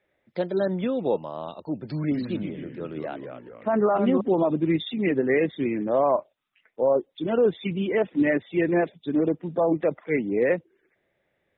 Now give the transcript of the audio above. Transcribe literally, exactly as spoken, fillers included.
ထန်တလန်မြို့ပေါ်မှာအခုဘယ်သူတွေရှိနေတယ်လို့ပြောလို့ရတယ်ထန်တလန်မြို့ပေါ်မှာဘယ်သူတွေရှိနေတယ်လဲဆိုရင်တော့ဟောကျွန်တော်တို့ C D F နဲ့ C N F ကျွန်တော်တို့ပူးပေါင်းတပ်ဖွဲ့ရဲ့